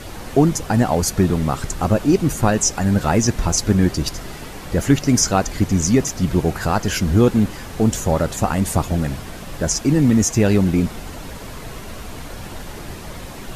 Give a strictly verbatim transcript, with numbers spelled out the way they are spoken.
und eine Ausbildung macht, aber ebenfalls einen Reisepass benötigt. Der Flüchtlingsrat kritisiert die bürokratischen Hürden und fordert Vereinfachungen. Das Innenministerium lehnt